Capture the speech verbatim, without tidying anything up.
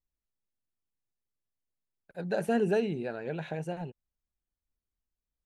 ابدأ سهل زيي، انا جايب لك حاجة سهلة.